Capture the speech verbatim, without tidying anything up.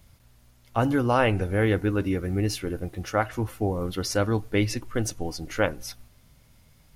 Underlying the variability of administrative and contractual forms are several basic principles and trends.